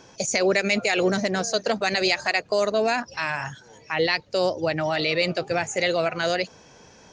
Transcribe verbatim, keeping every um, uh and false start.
seguramente algunos de nosotros van a viajar a Córdoba a, al acto, bueno, al evento que va a hacer el gobernador